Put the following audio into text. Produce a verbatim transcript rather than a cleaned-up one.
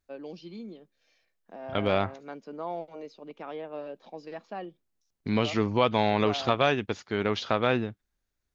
euh, longiligne. Euh, Ah bah, maintenant, on est sur des carrières euh, transversales, tu moi je vois. le vois dans là où je Euh, travaille, parce que là où je travaille,